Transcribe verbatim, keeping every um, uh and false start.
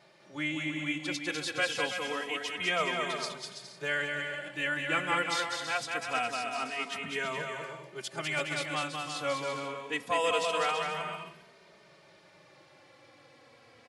We we just did a special for H B O, which is their their Young Arts Masterclass on H B O, which is coming out this month. So they followed us around.